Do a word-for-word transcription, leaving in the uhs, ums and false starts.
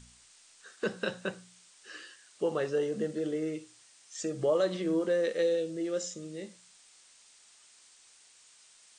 Pô, mas aí o Dembélé ser bola de ouro é, é meio assim, né?